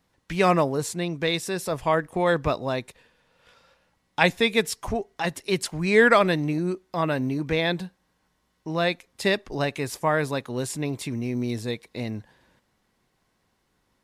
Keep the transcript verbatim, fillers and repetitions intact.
be on a listening basis of hardcore, but like, I think it's cool. It's weird on a new, on a new band like tip, like as far as like listening to new music and